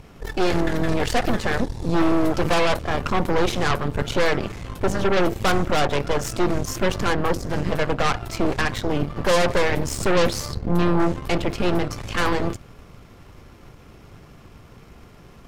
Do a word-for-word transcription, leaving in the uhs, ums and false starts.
in your second term, you develop a compilation album for charity. This is a really fun project as students, first time most of them have ever got to actually go out there and source new entertainment talent.